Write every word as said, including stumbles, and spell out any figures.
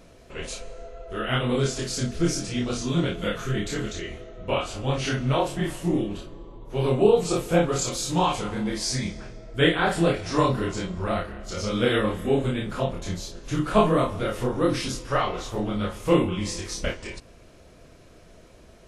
Their animalistic simplicity must limit their creativity, but one should not be fooled, for the wolves of Fenris are smarter than they seem. They act like drunkards and braggarts as a layer of woven incompetence to cover up their ferocious prowess for when their foe least expect it.